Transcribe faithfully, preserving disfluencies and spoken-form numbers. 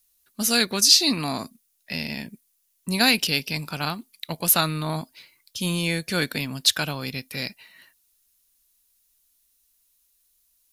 まあ、そういうご自身の、えー、苦い経験からお子さんの金融教育にも力を入れて、